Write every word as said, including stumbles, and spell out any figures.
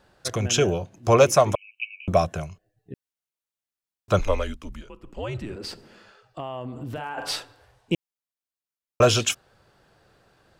skończyło, polecam wam debatę. Ten na YouTubie. Ale rzecz